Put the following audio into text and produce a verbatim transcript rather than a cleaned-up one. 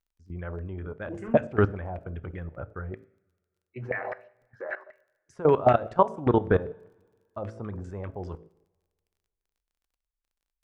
You never knew that that mm-hmm. disaster was going to happen to begin with, right? Exactly, exactly. So uh, tell us a little bit of some examples of